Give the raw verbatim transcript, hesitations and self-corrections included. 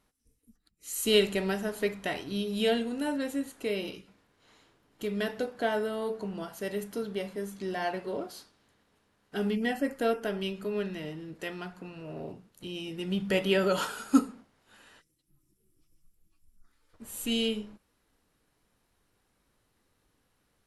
Sí, el que más afecta. Y, y algunas veces que, que me ha tocado como hacer estos viajes largos, a mí me ha afectado también como en el tema como y de mi periodo. Sí,